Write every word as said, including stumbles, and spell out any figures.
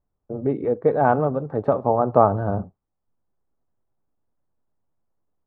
Bị kết án mà vẫn phải chọn phòng an toàn hả?